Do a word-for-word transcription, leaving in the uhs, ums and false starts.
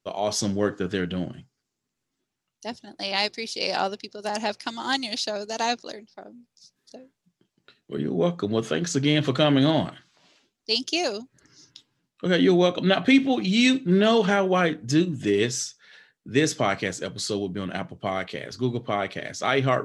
the awesome work that they're doing. Definitely. I appreciate all the people that have come on your show that I've learned from. So. Well, you're welcome. Well, thanks again for coming on. Thank you. Okay, you're welcome. Now, people, you know how I do this. This podcast episode will be on Apple Podcasts, Google Podcasts, iHeart